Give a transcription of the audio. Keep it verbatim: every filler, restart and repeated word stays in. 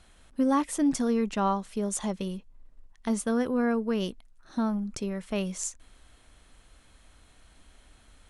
Relax until your jaw feels heavy, as though it were a weight hung to your face.